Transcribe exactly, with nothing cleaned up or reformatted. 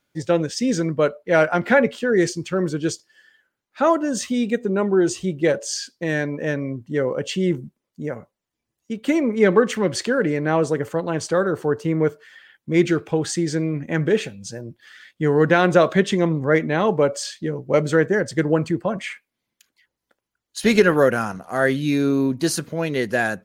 he's done this season. But yeah, I'm kind of curious in terms of just how does he get the numbers he gets and, and, you know, achieve, you know, he came, you know, emerged from obscurity and now is like a frontline starter for a team with major postseason ambitions. And, you know, Rodon's out pitching him right now, but, you know, Webb's right there. It's a good one two punch. Speaking of Rodon, are you disappointed that